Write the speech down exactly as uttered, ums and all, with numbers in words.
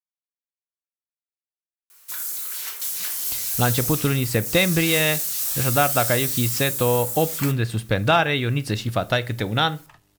La începutul lunii septembrie, așadar Takayuki Seto opt luni de suspendare, Ioniță și Fatai câte un an.